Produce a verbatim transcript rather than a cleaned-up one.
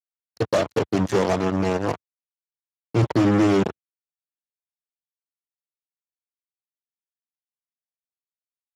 parte più giovane almeno, e quindi